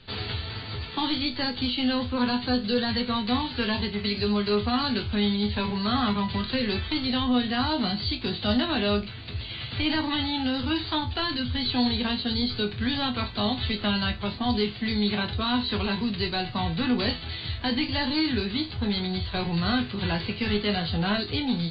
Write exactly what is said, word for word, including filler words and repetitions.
En visite à Chisinau pour la fête de l'indépendance de la République de Moldova, le Premier ministre roumain a rencontré le président moldave ainsi que son homologue. Et la Roumanie ne ressent pas de pression migrationniste plus importante suite à un accroissement des flux migratoires sur la route des Balkans de l'Ouest, a déclaré le vice-premier ministre roumain pour la sécurité nationale, Emilie